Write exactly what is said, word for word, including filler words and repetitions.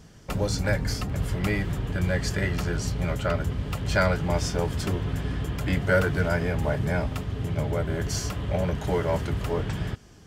What's next? And for me, the next stage is, you know, trying to challenge myself to be better than I am right now. You know, whether it's on the court, off the court.